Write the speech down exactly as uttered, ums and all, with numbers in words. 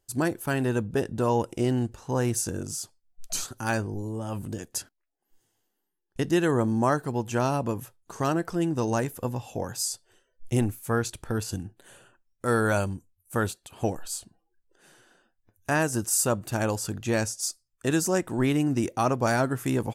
Might find it a bit dull in places. I loved it. It did a remarkable job of chronicling the life of a horse in first person, or um, first horse. As its subtitle suggests, it is like reading the autobiography of a